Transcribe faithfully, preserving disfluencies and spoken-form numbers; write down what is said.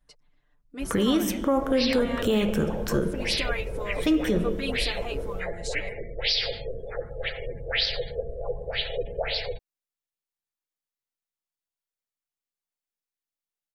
Please propagate to. Thank you. For being so hateful in this year.